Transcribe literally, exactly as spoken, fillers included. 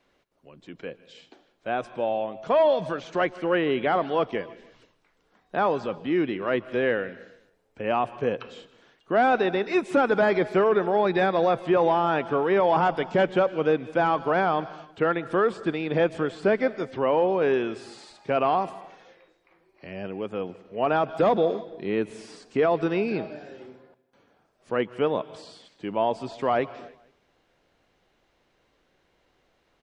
one two pitch. Fastball and called for strike three. Got him looking. That was a beauty right there. Payoff pitch. Grounded and inside the bag at third and rolling down the left field line. Carrillo will have to catch up within foul ground. Turning first, Deneen heads for second. The throw is cut off. And with a one-out double, it's Cale Deneen. Frank Phillips. Two balls to strike.